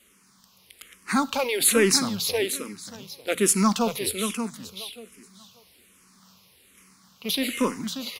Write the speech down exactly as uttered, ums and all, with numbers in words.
How can you say something, say something that is not obvious? That is not obvious? Do you see the point?